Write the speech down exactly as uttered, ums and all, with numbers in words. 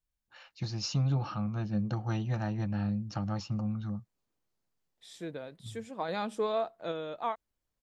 就是新入行的人都会越来越难找到新工作。是的，就是好像说，呃，二